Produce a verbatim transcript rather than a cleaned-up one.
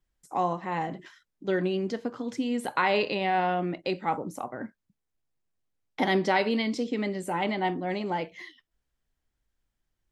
all had learning difficulties. I am a problem solver. And I'm diving into human design and I'm learning like,